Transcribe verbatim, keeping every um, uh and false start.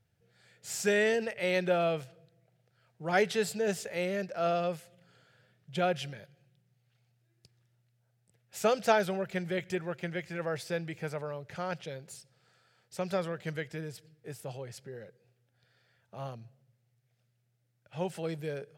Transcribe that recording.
sin and of righteousness and of judgment. Sometimes when we're convicted, we're convicted of our sin because of our own conscience. Sometimes when we're convicted, it's, it's the Holy Spirit. Um, hopefully, the